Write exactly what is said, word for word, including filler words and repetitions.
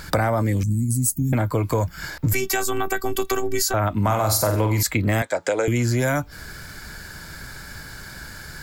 právami už neexistuje, nakoľko víťazom na takomto trhu by sa mala stať logicky nejaká televízia.